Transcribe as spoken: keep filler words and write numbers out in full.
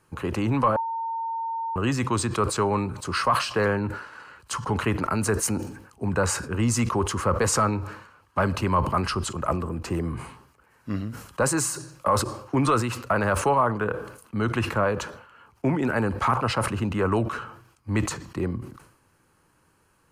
Konkrete Hinweise, Risikosituationen, zu Schwachstellen, zu konkreten Ansätzen, um das Risiko zu verbessern beim Thema Brandschutz und anderen Themen. Mhm. Das ist aus unserer Sicht eine hervorragende Möglichkeit, um in einen partnerschaftlichen Dialog mit dem